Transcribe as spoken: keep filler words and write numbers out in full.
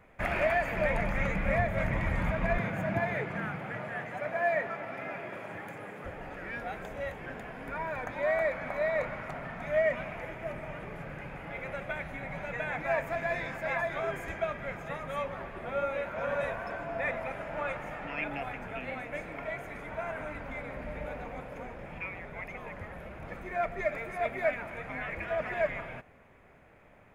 Up here, up here, up here.